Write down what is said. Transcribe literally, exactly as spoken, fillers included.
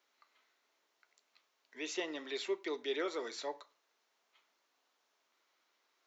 В весеннем лесу пил березовый сок.